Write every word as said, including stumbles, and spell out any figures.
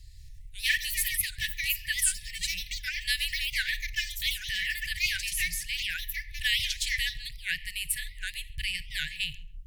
नवीन प्रयत्न आहे.